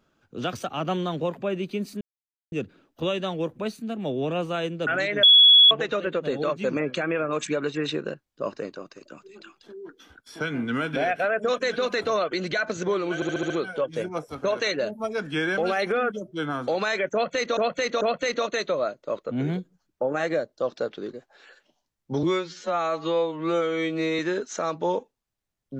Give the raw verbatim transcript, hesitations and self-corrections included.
Жақсы адамдан қорықпайды екенсіңдер. Құдайдан қорықпайсыңдар ма? Ораза айында To'xtang, to'xtang, to'xtang, to'xtang. Men kamerani ochib gaplashirish edi. To'xtang, to'xtang, to'xtang, to'xtang. Sen nima deyapsan? Qara, to'xtang, to'xtang, to'xtang. Endi gapingizni bo'ldi, uzr, uzr, uzr. To'xtang. To'xtanglar. Oh my god. Oh my god, to'xtang, to'xtang, to'xtang, to'xtang, to'xtang. To'xtab turing. Oh my god, to'xtab turing. Bugun Sardor bilan o'ynaydi, Sampo